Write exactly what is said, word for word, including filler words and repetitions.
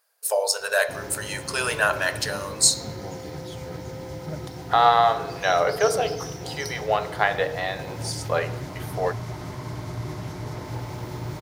falls into that group for you. Clearly not Mac Jones. Um, no, it feels like Q B one kind of ends like before